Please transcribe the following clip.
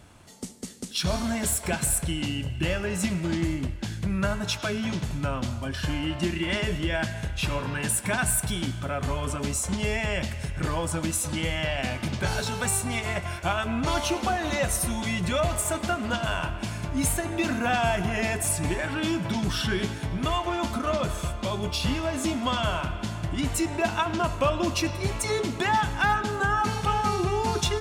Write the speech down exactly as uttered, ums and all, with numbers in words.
Черные сказки белой зимы на ночь поют нам большие деревья. Черные сказки про розовый снег, розовый снег даже во сне. А ночью по лесу идет сатана и собирает свежие души. Новую кровь получила зима, и тебя она получит, и тебя она получит.